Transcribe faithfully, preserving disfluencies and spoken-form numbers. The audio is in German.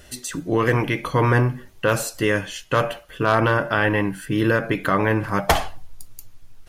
ist zu Ohren gekommen, dass der Stadtplaner einen Fehler begangen hat.